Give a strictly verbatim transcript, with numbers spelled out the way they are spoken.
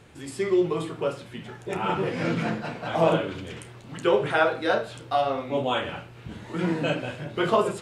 The single most requested feature. Ah, I thought it was me. We don't have it yet. Um, well, why not? Because it's